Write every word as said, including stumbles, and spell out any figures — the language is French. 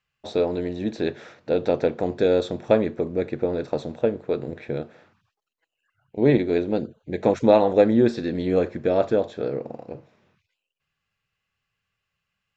Ça, en deux mille dix-huit, c'est t'as t'as t'as le Kanté à son prime et Pogba qui est pas loin d'être à son prime, quoi. Donc euh, oui, Griezmann. Mais quand je parle en vrai milieu, c'est des milieux récupérateurs, tu vois. genre,